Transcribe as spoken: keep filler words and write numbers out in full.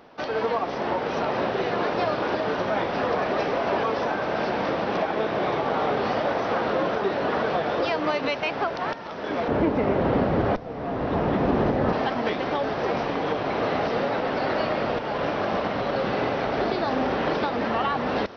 Nhiều người về tay không? Bạn về tay không?